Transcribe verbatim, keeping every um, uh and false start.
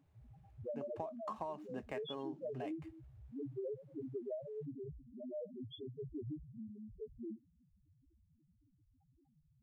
The pot calls the kettle black.